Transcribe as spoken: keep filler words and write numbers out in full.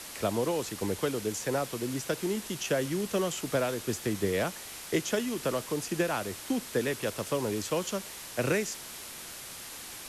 clamorosi come quello del Senato degli Stati Uniti ci aiutano a superare questa idea e ci aiutano a considerare tutte le piattaforme dei social res-